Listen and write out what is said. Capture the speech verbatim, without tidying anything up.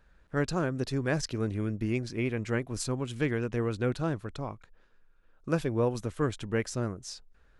For a time, the two masculine human beings ate and drank with so much vigor that there was no time for talk. Leffingwell was the first to break silence.